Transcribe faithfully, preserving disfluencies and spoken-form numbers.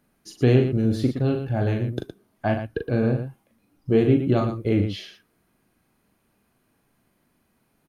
Displayed musical talent at a very young age.